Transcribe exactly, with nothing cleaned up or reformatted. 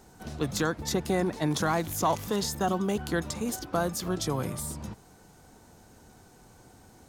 with jerk chicken and dried saltfish that'll make your taste buds rejoice.